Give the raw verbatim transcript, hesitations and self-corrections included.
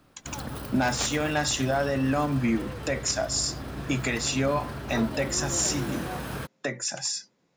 Nació en la ciudad de Longview, Texas, y creció en Texas City, Texas.